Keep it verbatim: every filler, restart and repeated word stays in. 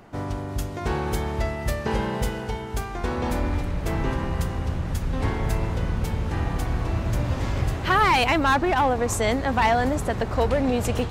Hi, I'm Aubrey Oliverson, a violinist at the Colburn Music